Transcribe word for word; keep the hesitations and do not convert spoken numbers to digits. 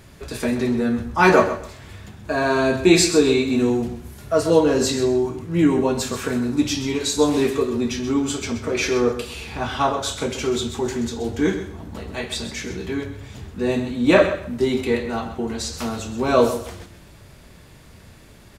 defending them either. Uh, basically, you know, as long as, you know, reroll ones for friendly Legion units, as long as they've got the Legion rules, which I'm pretty sure Havocs, Predators and Forge Fiends all do, I'm like ninety percent sure they do, then yep, they get that bonus as well.